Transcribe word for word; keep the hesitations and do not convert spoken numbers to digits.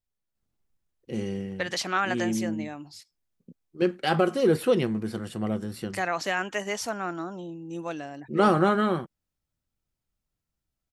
Eh, Pero te llamaban la y atención, digamos. me- a partir de los sueños me empezaron a llamar la atención. Claro, o sea, antes de eso no, no, ni, ni bola de las No, películas. no, no.